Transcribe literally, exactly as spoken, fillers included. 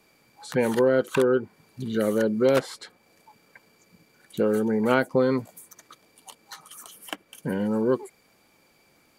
Sam Bradford, Javed Best, Jeremy Maclin, and a rookie.